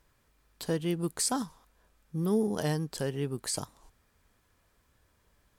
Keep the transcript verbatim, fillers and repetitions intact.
Tørr i buksa. Nå en tørr i buksa.